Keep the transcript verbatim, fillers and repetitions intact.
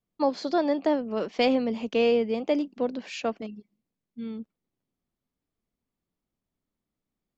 مبسوطة ان انت ب- فاهم الحكاية دي، انت ليك برضو في الشوبينج. مم.